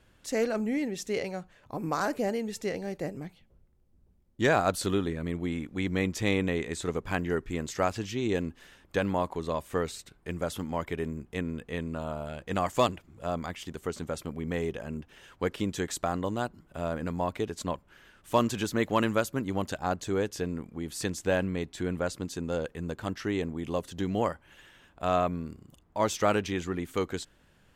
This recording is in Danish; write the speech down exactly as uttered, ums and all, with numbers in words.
tale om nye investeringer, og meget gerne investeringer i Danmark. Yeah, absolutely. I mean, we, we maintain a, a sort of a pan-European strategy, and Denmark was our first investment market in in in uh, in our fund. Um, actually, the first investment we made, and we're keen to expand on that uh, in a market. It's not fun to just make one investment. You want to add to it, and we've since then made two investments in the in the country, and we'd love to do more. Um, our strategy is really focused.